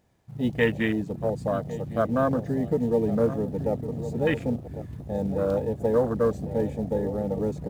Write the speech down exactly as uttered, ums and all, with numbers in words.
E K Gs, a pulse ox, a capnometry. You couldn't really measure the depth of the sedation, and uh, if they overdosed the patient, they ran a risk of